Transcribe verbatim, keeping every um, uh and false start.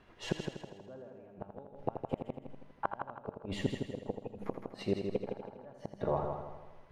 Susoko udalerrian dago parkearen Arabako izutzeko informazio eta galdera zentroa.